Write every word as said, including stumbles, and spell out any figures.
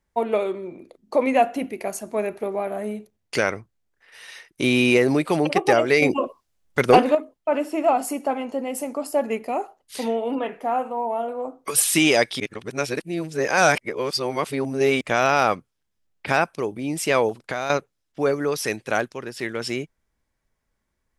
O lo- comida típica se puede probar ahí. Claro. Y es muy común que Algo te hablen, parecido, perdón. algo parecido así también tenéis en Costa Rica, como un mercado o algo. Sí, aquí lo ves nacer films de, ah, que o son más films de cada, cada provincia o cada pueblo central, por decirlo así,